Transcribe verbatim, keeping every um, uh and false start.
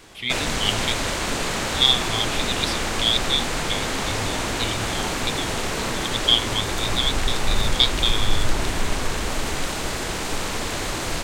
في ناس عارفين. اه عارفين الريسيبي بتاعتها بتاعت كذا كل نوع كده، وبتعرف على الناس كذا حتى.